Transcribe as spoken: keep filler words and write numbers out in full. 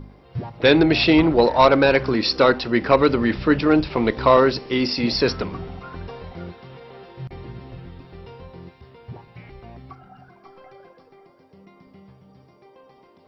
Then the machine will automatically start to recover the refrigerant from the car's A C system.